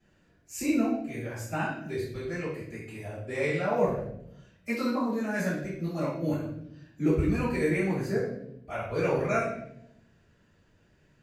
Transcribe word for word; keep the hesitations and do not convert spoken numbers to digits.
sino que gastar después de lo que te queda del ahorro. Entonces vamos de una vez al tip número uno. Lo primero que deberíamos hacer para poder ahorrar